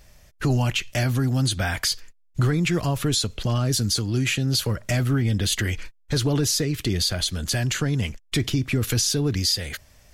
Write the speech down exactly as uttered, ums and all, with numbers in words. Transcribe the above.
who watch everyone's backs, Grainger offers supplies and solutions for every industry, as well as safety assessments and training to keep your facilities safe.